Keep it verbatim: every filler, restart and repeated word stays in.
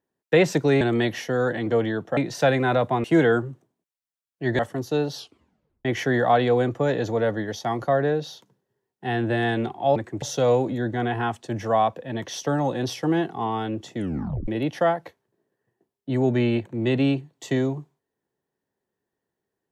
Basically, you're going to make sure and go to your setting that up on the computer, your references, make sure your audio input is whatever your sound card is, and then all the computer. So you're going to have to drop an external instrument onto MIDI track. You will be MIDI to